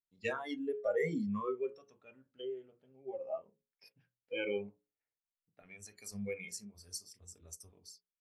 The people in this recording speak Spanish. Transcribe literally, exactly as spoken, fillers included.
Y ya ahí le paré y no he vuelto a tocar el Play, ahí lo tengo guardado. Pero también sé que son buenísimos esos, los de Last of Us.